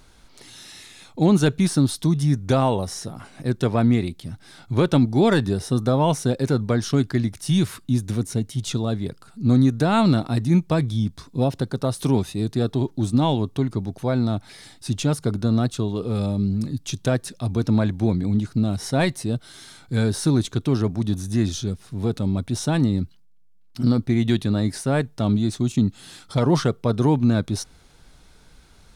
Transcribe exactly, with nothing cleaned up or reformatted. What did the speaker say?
Он записан в студии Далласа, это в Америке. В этом городе создавался этот большой коллектив из двадцати человек. Но недавно один погиб в автокатастрофе. Это я узнал вот только буквально сейчас, когда начал э, читать об этом альбоме. У них на сайте, э, ссылочка тоже будет здесь же, в этом описании, но перейдете на их сайт, там есть очень хорошее подробное описание.